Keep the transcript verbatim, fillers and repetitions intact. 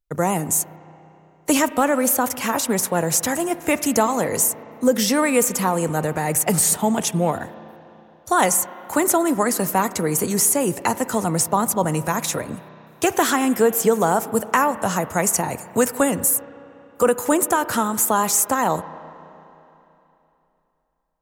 brands. They have buttery soft cashmere sweaters starting at fifty dollars, luxurious Italian leather bags, and so much more. Plus, Quince only works with factories that use safe, ethical, and responsible manufacturing. Get the high-end goods you'll love without the high price tag with Quince. Go to quince dot com slash style